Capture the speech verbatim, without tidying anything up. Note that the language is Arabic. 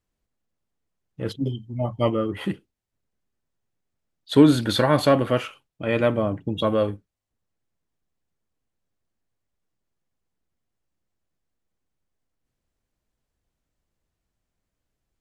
هي سولز بصراحة صعبة أوي. سولز بصراحة صعبة فشخ، أي لعبة بتكون صعبة أوي.